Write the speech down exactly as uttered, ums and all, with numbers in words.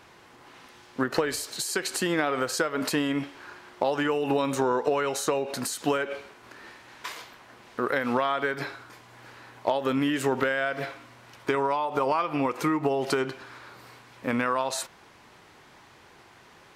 Replaced sixteen out of the seventeen. All the old ones were oil soaked and split and rotted. All the knees were bad. They were all, a lot of them were through bolted, and they're all